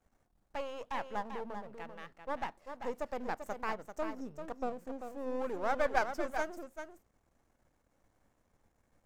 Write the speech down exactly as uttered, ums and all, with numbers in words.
ไปแอบลองดูมาเหมือนกันนะว่าแบบเฮ้ยจะเป็นแบบสไตล์แบบเจ้าหญิงกระโปรงฟูๆหรือว่าเป็นแบบชุดสั้น